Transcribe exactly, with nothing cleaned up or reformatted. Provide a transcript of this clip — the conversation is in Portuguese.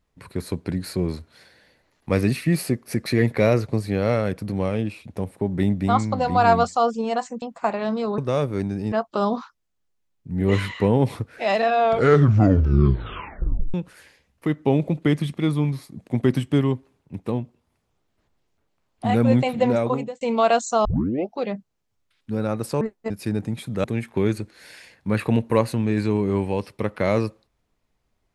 porque eu sou preguiçoso. Mas é difícil você, você chegar em casa, cozinhar e tudo mais, então ficou bem, Nossa, bem, quando eu bem morava ruim. sozinha, era assim, tem caramba, meu Saudável, ainda, ainda- era pão. miojo pão. Era. É, irmão. Foi pão com peito de presunto, com peito de peru. Então, não É, é quando tem muito, vida não é muito algo, corrida assim, mora só. Loucura. não é nada só. Você ainda tem que estudar um monte de coisa. Mas como o próximo mês eu, eu volto pra casa,